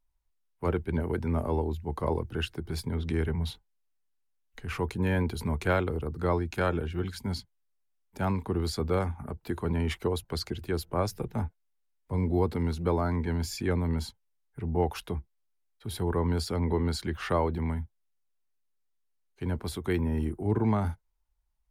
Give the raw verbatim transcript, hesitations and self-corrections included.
Varpinė vadina alaus bokalą prieš stipesnius gėrimus. Kai šokinėjantis nuo kelio ir atgal į kelią žvilgsnis, ten, kur visada aptiko neaiškios paskirties pastatą, banguotomis belangėmis sienomis ir bokštų, su siauromis angomis lyg šaudymui. Kai nepasukai nei į urmą,